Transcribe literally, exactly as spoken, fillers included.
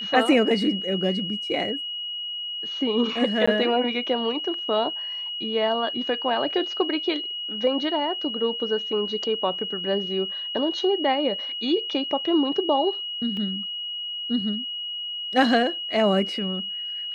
Assim, Fã? eu gosto de eu gosto de B-T-S. Sim, eu tenho Aham. uma amiga que é muito fã, e ela e foi com ela que eu descobri que ele vem direto grupos, assim, de K-pop para o Brasil. Eu não tinha ideia. E K-pop é muito bom. Uhum. Uhum. Aham, é ótimo.